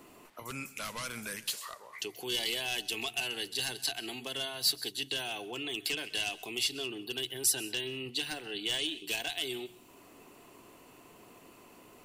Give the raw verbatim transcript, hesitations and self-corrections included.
abin labarin da yake faruwa. To ko yaya jama'ar jihar ta Anambra suka ji da wannan kiran da kwamishinan rundunar 'yan sandan jihar yayi? Ga ra'ayin